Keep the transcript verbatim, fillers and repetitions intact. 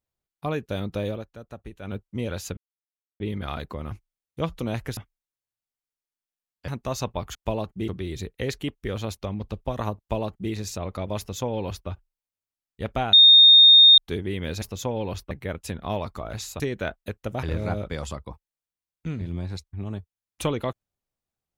alitajunta ei ole tätä pitänyt mielessä viime aikoina. Johtunut ehkä ihan tasapaksu palat biisi. Ei skippi-osastoa, mutta parhaat palat biisissä alkaa vasta soolosta ja päättyy viimeisestä soolosta kertsin alkaessa. Siitä, että vähän... Eli räppiosako. Mm. Ilmeisesti. No niin. Se oli kaksi